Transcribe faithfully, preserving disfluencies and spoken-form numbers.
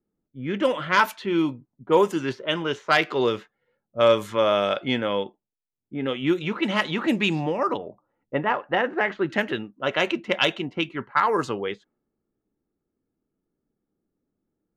you don't have to go through this endless cycle of of uh, you know, you know, you you can have you can be mortal, and that that's actually tempting. Like I could ta- I can take your powers away.